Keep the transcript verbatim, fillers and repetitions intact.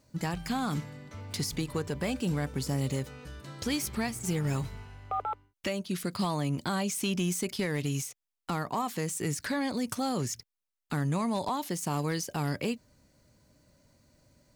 dot com. To speak with a banking representative, please press zero. Thank you for calling I C D Securities. Our office is currently closed. Our normal office hours are eight